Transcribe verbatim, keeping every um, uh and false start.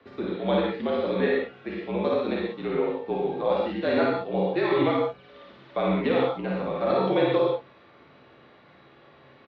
スにお招きしましたので、ぜひこの方とね、いろいろトークを交わしていきたいなと思っております。番組では皆様からのコメント